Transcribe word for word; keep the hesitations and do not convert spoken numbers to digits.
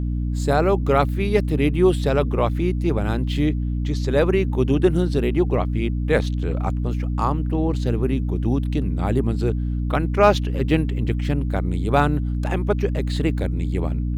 سیالوگرافی، یَتھ ریڈیو سیالوگرافی تہِ وَنان چھِ، چھِ سلایوری غدودن ہٕنٛز ریڈیوگرافی ٹیسٹ اَتھ منٛز چھُ عام طور سلایوری غدود کہِ نالہِ منٛز کنٹراسٹ ایجنٹ انجکشن کرنہٕ یِوان تہٕ اَمہِ پتہٕ چھُ ایکس رے کرنہٕ یِوان۔